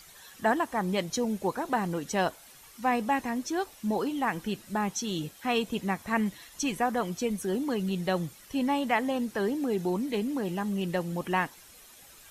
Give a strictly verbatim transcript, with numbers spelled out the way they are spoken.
Đó là cảm nhận chung của các bà nội trợ. Vài ba tháng trước, mỗi lạng thịt ba chỉ hay thịt nạc thăn chỉ dao động trên dưới mười nghìn đồng, thì nay đã lên tới mười bốn đến mười lăm nghìn đồng một lạng.